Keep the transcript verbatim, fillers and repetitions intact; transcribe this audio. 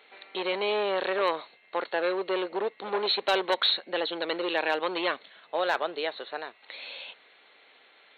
Irene Herrero, portaveu del grup municipal Vox de l'Ajuntament de Vila-real. Bon dia. Hola, bon dia, Susana.